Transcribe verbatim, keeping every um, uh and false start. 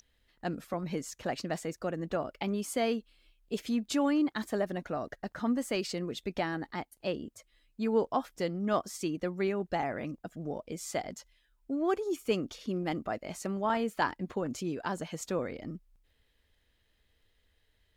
um, from his collection of essays, God in the Dock. And you say, if you join at eleven o'clock a conversation which began at eight, you will often not see the real bearing of what is said. What do you think he meant by this, and why is that important to you as a historian?